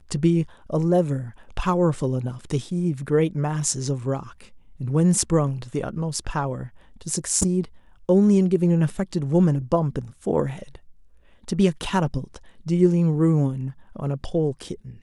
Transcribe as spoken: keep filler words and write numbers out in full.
to be a lever powerful enough to heave great masses of rock, and when sprung to the utmost power, to succeed only in giving an affected woman a bump in the forehead, to be a catapult dealing ruin on a pole kitten.